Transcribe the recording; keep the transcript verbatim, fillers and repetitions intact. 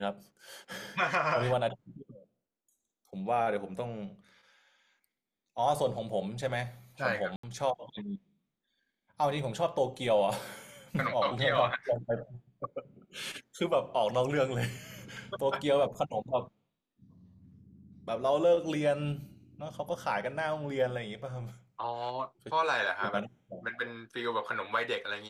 ครับวันนี้วันอาทิตย์ผมว่าเดี๋ยวผมต้องอ๋อส่วนของผมใช่ไหมของผมใช่ครับชอบเป็นเอาจริงผมชอบโตเกียวอ่ะ ขน มออกโตเกียวอะเรื่องนอกเรื่องไปคือแบบออกนอกเรื่องเลยโตเกียวแบบขนมแบบแบบเราเลิกเรียนเนอะเขาก็ขายกันหน้าโรงเรียนอะไรอย่างงี้ป่ะครับอ๋อเพราะอะไรล่ะฮะแบบอย่างนั้น มันเป็นฟีลแบบขนมวัยเด็กอะไรอย่าง